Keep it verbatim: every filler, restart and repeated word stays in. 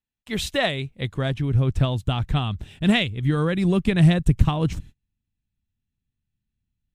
your stay at graduate hotels dot com. And hey, if you're already looking ahead to college